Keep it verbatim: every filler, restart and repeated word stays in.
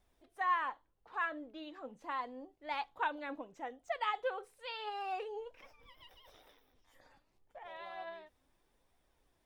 จากความดีของฉันและความงามของฉันชนะทุกสิ่ง